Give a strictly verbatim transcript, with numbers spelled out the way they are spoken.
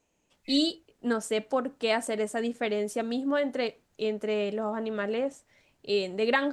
Y no sé por qué hacer esa diferencia mismo entre, entre los animales eh, de granja